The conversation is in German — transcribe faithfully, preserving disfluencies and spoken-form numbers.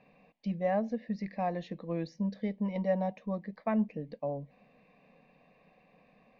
Diverse physikalische Größen treten in der Natur gequantelt auf.